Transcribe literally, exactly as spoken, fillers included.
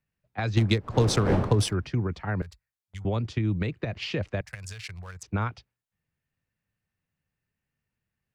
as you get closer and closer to retirement, you want to make that shift, that transition where it's not